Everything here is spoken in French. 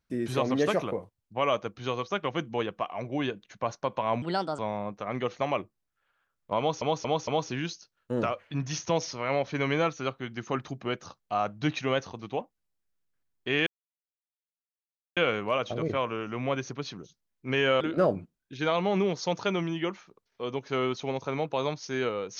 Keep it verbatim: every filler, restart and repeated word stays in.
C'est c'est en Plusieurs miniature, obstacles. quoi. Voilà, t'as plusieurs obstacles. En fait, bon, y a pas, en gros, y a, tu passes pas par un moulin dans un terrain de golf normal. Vraiment, c'est vraiment, c'est vraiment, c'est vraiment, c'est juste, Hum. t'as une distance vraiment phénoménale. C'est-à-dire que des fois, le trou peut être à deux kilomètres de toi. Et euh, voilà, tu Ah dois oui. faire le, le moins d'essais possible. Mais euh, le- Non. généralement, nous, on s'entraîne au mini-golf. Euh, donc, euh, sur mon entraînement, par exemple, c'est euh,